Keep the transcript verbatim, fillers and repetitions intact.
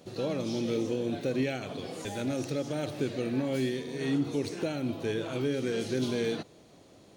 Ora il mondo del volontariato e da un'altra parte per noi è importante avere delle